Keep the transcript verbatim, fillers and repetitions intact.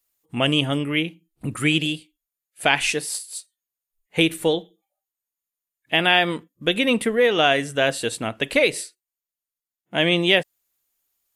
money-hungry, greedy, fascists, hateful. And I'm beginning to realize that's just not the case. I mean, yes,